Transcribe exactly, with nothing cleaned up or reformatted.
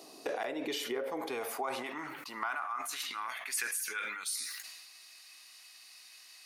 einige Schwerpunkte hervorheben, die meiner Ansicht nach gesetzt werden müssen.